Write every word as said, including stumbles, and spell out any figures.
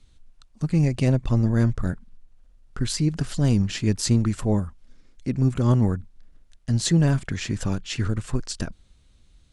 Looking again upon the rampart, perceived the flame she had seen before. It moved onward, and soon after she thought she heard a footstep.